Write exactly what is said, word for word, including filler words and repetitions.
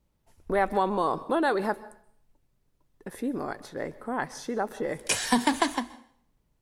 We have one more. Well, no, we have a few more, actually. Christ, she loves you.